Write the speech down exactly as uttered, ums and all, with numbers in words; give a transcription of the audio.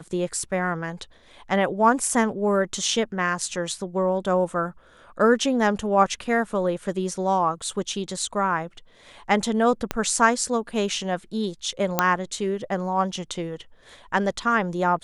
of the experiment, and at once sent word to shipmasters the world over, urging them to watch carefully for these logs which he described, and to note the precise location of each in latitude and longitude, and the time the observation